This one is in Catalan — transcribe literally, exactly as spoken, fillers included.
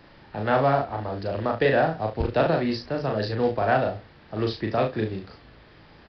Anava amb el germà Pere a portar revistes a la gent operada, a l'Hospital Clínic.